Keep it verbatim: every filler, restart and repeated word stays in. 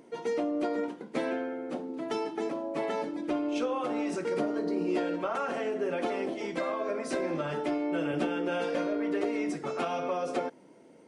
Shorty's like a melody in my head that I can't keep out. Got me singing like na na na na every day. It's like my iPod stuck.